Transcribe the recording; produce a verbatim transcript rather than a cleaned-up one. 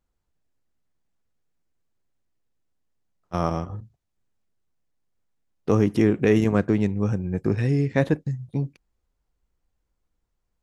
Ờ, tôi thì chưa được đi nhưng mà tôi nhìn qua hình này tôi thấy khá thích.